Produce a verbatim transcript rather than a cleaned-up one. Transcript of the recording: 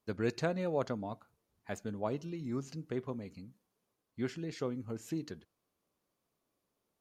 The Britannia watermark has been widely used in papermaking, usually showing her seated.